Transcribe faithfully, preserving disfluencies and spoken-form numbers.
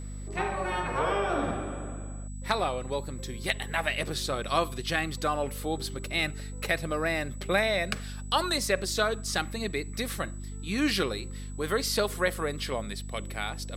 Hello and welcome to yet another episode of the James Donald Forbes McCann Catamaran Plan. On this episode, something a bit different. Usually, we're very self-referential on this podcast